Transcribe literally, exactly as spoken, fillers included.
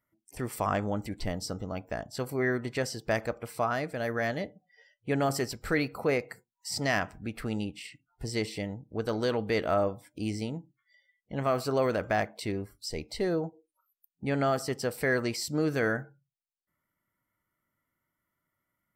through five, one through ten, something like that. So if we were to adjust this back up to five and I ran it, you'll notice it's a pretty quick snap between each position with a little bit of easing. And if I was to lower that back to, say, two, you'll notice it's a fairly smoother